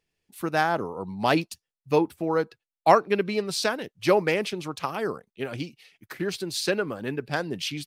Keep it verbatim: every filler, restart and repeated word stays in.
for that or, or might vote for it aren't going to be in the Senate. Joe Manchin's retiring. You know, he, Kirsten Sinema, an independent, she's